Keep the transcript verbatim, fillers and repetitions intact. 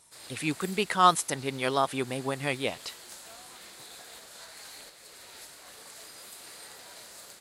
If you can be constant in your love, you may win her yet.